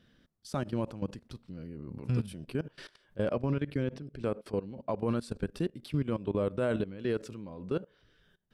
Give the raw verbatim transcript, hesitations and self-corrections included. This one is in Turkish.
Sanki matematik tutmuyor gibi burada Hı. çünkü. E, abonelik yönetim platformu Abone Sepeti iki milyon dolar değerlemeyle yatırım aldı.